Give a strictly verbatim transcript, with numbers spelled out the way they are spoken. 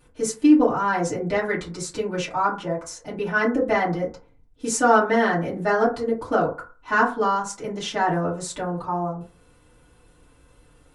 His feeble eyes endeavored to distinguish objects, and behind the bandit he saw a man enveloped in a cloak, half lost in the shadow of a stone column.